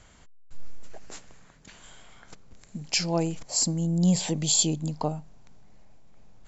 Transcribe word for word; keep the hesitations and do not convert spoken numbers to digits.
джой смени собеседника